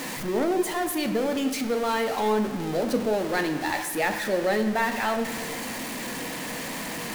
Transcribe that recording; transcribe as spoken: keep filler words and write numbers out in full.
New Orleans has the ability to rely on multiple running backs. The actual running back out